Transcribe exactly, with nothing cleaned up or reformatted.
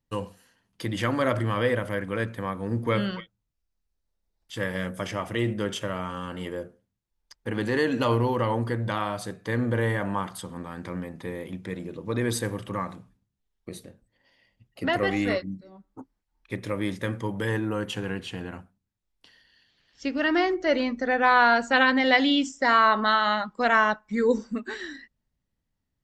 che diciamo era primavera, fra virgolette, ma comunque Mm. cioè, faceva freddo e c'era neve. Per vedere l'aurora comunque da settembre a marzo fondamentalmente il periodo. Poi devi essere fortunato, questo è. Che Beh, trovi, perfetto. che trovi il tempo bello, eccetera, eccetera. Sicuramente rientrerà, sarà nella lista, ma ancora più